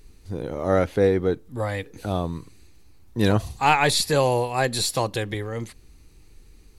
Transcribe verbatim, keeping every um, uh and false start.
R F A, but right. Um, you know, I, I still, I just thought there'd be room. For